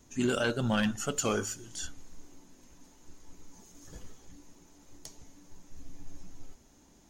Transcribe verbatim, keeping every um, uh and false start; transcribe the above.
Spiele allgemein verteufelt.